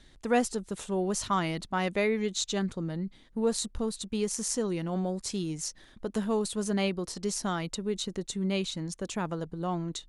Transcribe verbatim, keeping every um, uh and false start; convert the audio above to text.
The rest of the floor was hired by a very rich gentleman who was supposed to be a Sicilian or Maltese, but the host was unable to decide to which of the two nations the traveller belonged.